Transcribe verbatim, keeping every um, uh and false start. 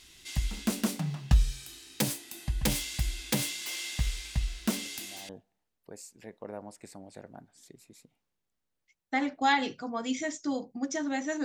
Pues recordamos que somos hermanos, sí, sí, sí. Tal cual, como dices tú, muchas veces